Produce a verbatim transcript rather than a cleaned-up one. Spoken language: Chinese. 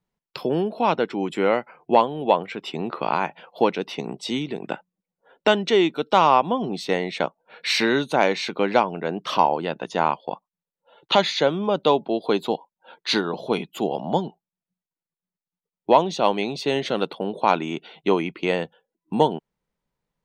童话的主角往往是挺可爱或者挺机灵的，但这个大梦先生实在是个让人讨厌的家伙。他什么都不会做，只会做梦。王晓明先生的童话里有一篇梦